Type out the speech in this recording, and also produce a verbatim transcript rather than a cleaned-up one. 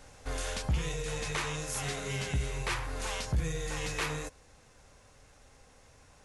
Busy, busy.